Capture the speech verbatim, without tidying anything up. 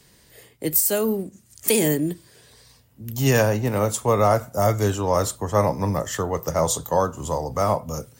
It's so thin. Yeah, you know, it's what I, I visualized. Of course, I don't, I'm not sure what the House of Cards was all about, but